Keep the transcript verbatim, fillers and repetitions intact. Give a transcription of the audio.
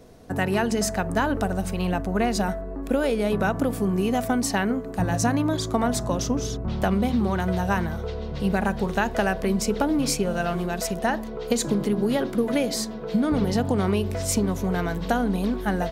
Materials és cabdal per definir la pobresa, però ella hi va aprofundir defensant que les ànimes, com els cossos, també moren de gana, i va recordar que la principal missió de la universitat és contribuir al progrés, no només econòmic, sinó fonamentalment en la